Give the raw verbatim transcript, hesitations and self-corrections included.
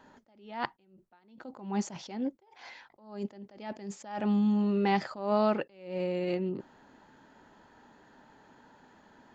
¿Estaría en pánico como esa gente? ¿O intentaría pensar mejor? eh,